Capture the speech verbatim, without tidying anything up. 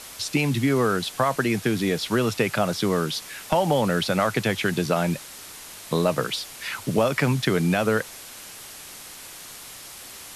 esteemed viewers, property enthusiasts, real estate connoisseurs, homeowners, and architecture and design lovers. Welcome to another